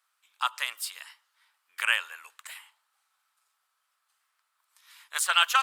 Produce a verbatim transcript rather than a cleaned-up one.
Atenție! Grele lupte. Însă în acea